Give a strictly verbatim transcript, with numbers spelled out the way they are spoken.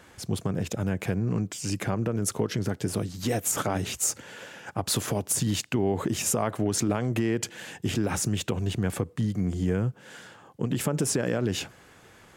Das muss man echt anerkennen. Und sie kam dann ins Coaching und sagte so, jetzt reicht's. Ab sofort ziehe ich durch. Ich sage, wo es lang geht. Ich lasse mich doch nicht mehr verbiegen hier. Und ich fand es sehr ehrlich.